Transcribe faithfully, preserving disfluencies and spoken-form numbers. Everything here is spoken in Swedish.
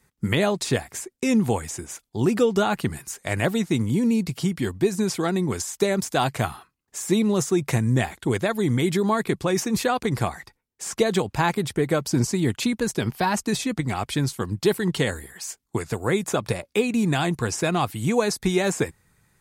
Mail checks, invoices, legal documents, and everything you need to keep your business running with Stamps dot com. Seamlessly connect with every major marketplace and shopping cart. Schedule package pickups and see your cheapest and fastest shipping options from different carriers. With rates up to eighty-nine percent off U S P S and